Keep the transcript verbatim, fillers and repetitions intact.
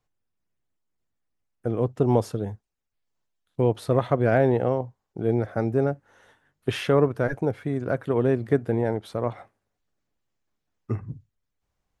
القط المصري. هو بصراحة بيعاني اه لأن إحنا عندنا في الشاورما بتاعتنا في الأكل قليل جدا يعني بصراحة.